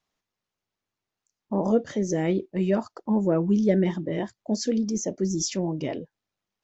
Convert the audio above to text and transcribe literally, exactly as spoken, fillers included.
En représailles, York envoie William Herbert consolider sa position en Galles.